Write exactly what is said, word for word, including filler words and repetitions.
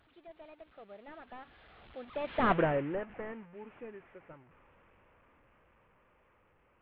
कितें केलें तें खबर ना म्हाका पूण तें चाबडायल्लें पॅन बुरशें दिसता सामकें